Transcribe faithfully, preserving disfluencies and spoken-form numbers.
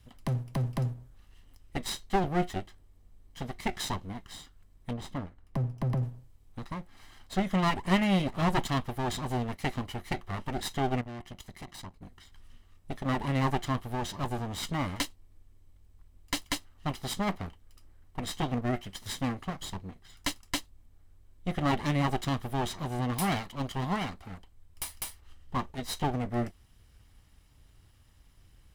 it's still rooted to the kick submix in the stomach. Okay? So you can load any other type of voice other than a kick onto a kick pad, but it's still going to be rooted to the kick submix. You can load any other type of voice other than a snare onto the snare pad, but it's still going to be rooted to the snare and clap submix. You can load any other type of voice other than a hi-hat onto a hi-hat pad, but it's still going to be